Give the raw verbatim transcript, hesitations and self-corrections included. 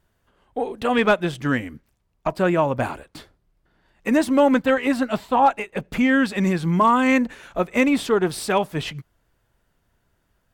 Well, tell me about this dream. I'll tell you all about it. In this moment, there isn't a thought that appears in his mind of any sort of selfish